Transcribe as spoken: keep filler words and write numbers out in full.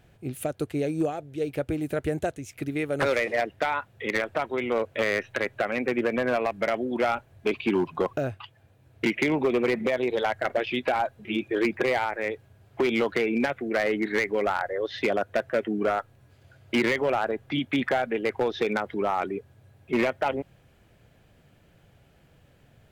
il fatto che io abbia i capelli trapiantati, scrivevano. Allora in realtà, in realtà quello è strettamente dipendente dalla bravura del chirurgo. Eh. Il chirurgo dovrebbe avere la capacità di ricreare quello che in natura è irregolare, ossia l'attaccatura irregolare tipica delle cose naturali. In realtà